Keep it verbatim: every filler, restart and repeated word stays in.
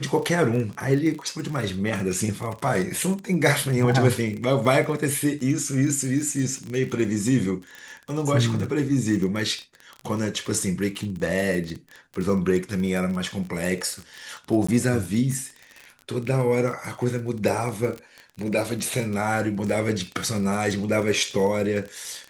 de qualquer um. Aí ele gostava de umas merda assim, falava, pai, isso não tem gasto nenhum, ah. tipo assim, vai acontecer isso, isso, isso, isso, meio previsível. Eu não gosto Sim. quando é previsível, mas quando é tipo assim, Breaking Bad, Prison Break também era mais complexo. Pô, Vis-a-Vis, toda hora a coisa mudava, mudava de cenário, mudava de personagem, mudava a história.